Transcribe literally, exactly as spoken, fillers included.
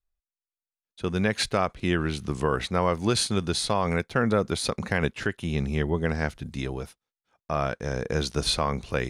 So the next stop here is the verse. Now I've listened to the song, and it turns out there's something kind of tricky in here we're going to have to deal with uh, as the song plays.